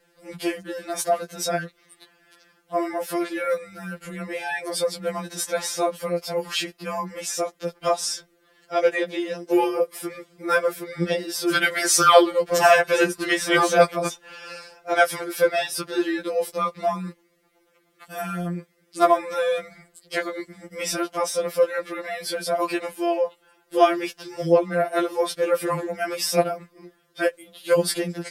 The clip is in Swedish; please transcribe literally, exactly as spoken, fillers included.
Okej, okay, blir nästan lite så här. Om man följer en programmering och sen så blir man lite stressad för att oh shit, jag har missat ett pass. Även det blir en då, för, nej men för mig så... För du missar aldrig något pass. Nej precis, du missar aldrig ett pass. Men för, för mig så blir det ju då ofta att man... Eh, när man eh, kanske missar ett pass eller följer en programmering så är det så här, okej okay, men vad, vad är mitt mål med det? Eller vad spelar det för roll om jag missar den? Så här, jag ska inte